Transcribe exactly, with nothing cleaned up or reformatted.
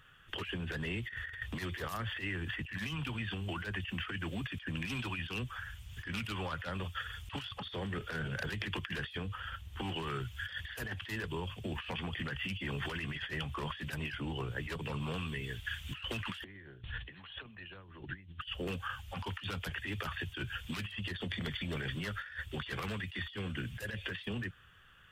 prochaines années. Mais au terrain, c'est, c'est une ligne d'horizon. Au-delà d'être une feuille de route, c'est une ligne d'horizon que nous devons atteindre tous ensemble euh, avec les populations pour euh, s'adapter d'abord au changement climatique. Et on voit les méfaits encore ces derniers jours euh, ailleurs dans le monde, mais euh, nous serons touchés, euh, et nous sommes déjà aujourd'hui, nous serons encore plus impactés par cette modification climatique dans l'avenir. Donc il y a vraiment des questions de, d'adaptation, des